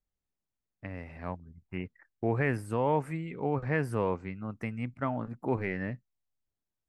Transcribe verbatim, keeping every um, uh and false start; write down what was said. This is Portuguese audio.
É, realmente. Ou resolve ou resolve. Não tem nem pra onde correr, né?